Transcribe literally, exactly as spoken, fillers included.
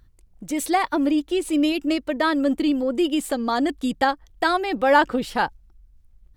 जिसलै अमरीकी सीनेट ने प्रधानमंत्री मोदी गी सम्मानत कीता तां में बड़ा खुश हा।